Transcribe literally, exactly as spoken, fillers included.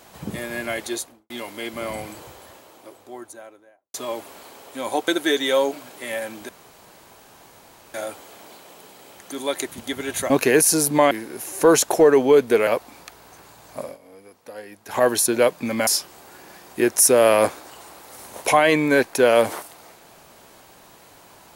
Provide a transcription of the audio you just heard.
and then I just, you know, made my own boards out of that. So, you know, hope you like the video, and uh, good luck if you give it a try. Okay, this is my first cord of wood that I up. Uh, that I harvested up in the mess. It's uh, pine that uh,